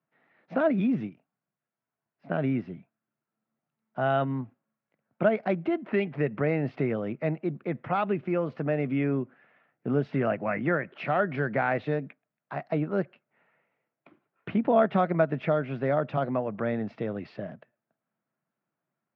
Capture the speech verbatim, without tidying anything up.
It's not easy. It's not easy. Um, but I, I did think that Brandon Staley, and it, it probably feels to many of you who listen to you like, well, you're a Charger guy. So I, I look, people are talking about the Chargers. They are talking about what Brandon Staley said.